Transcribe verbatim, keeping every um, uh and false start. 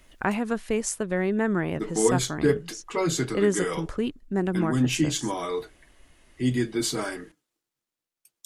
I have effaced the very memory of the his boy sufferings. Stepped closer to it the is girl, a complete metamorphosis. And when she smiled, he did the same.